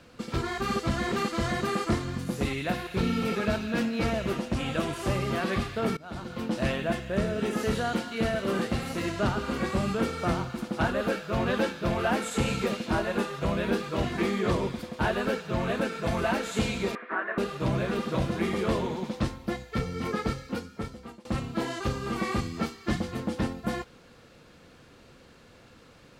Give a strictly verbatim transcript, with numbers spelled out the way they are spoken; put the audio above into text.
C'est la fille de la meunière qui dansait avec Thomas. Elle a perdu ses jarretières et ses bas ne tombent pas. Allève donc, lève donc la gigue, allève donc, lève donc plus haut. Allève donc, lève donc la gigue, allève donc, lève donc plus haut.